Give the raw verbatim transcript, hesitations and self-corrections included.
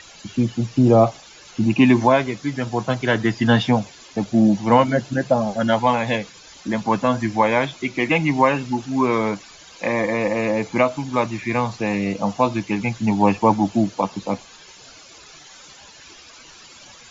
Ici, ici, là, je dis que le voyage est plus important que la destination. C'est pour vraiment mettre, mettre en, en avant eh, l'importance du voyage. Et quelqu'un qui voyage beaucoup euh, eh, eh, eh, fera toute la différence eh, en face de quelqu'un qui ne voyage pas beaucoup. Parce que ça